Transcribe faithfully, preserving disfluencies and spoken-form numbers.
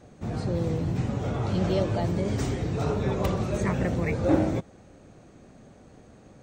So இங்கேயே உட்காந்து சாப்பிட போகிறேன்.